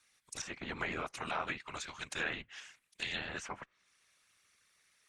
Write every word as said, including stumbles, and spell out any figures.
Así que yo me he ido a otro lado y he conocido gente de ahí. Eh, eso